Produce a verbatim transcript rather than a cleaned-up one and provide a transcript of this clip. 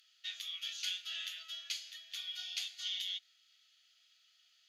Révolutionnaire,